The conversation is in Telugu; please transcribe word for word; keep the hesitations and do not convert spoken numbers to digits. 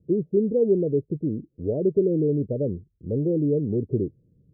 ఈ సిండ్రోమ్ ఉన్న వ్యక్తికి వాడుకలో లేని పదం మంగోలియన్ మూర్ఖుడు.